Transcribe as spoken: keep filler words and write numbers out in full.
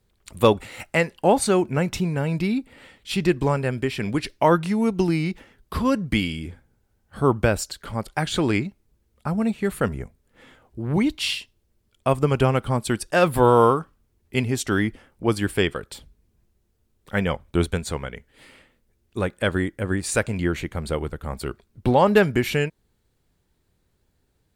Vogue. And also, nineteen ninety, she did Blonde Ambition, which arguably could be her best concert. Actually, I want to hear from you. Which of the Madonna concerts ever in history was your favorite? I know, there's been so many. Like every every second year she comes out with a concert. Blonde Ambition